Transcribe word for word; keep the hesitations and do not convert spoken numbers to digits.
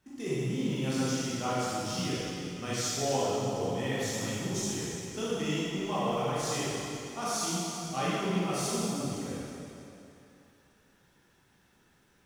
Terminem as atividades do dia, na escola, no comércio, na indústria, também uma hora mais cedo. Assim, a iluminação pública